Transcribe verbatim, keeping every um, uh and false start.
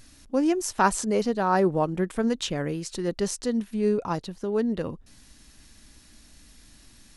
William's fascinated eye wandered from the cherries to the distant view out of the window.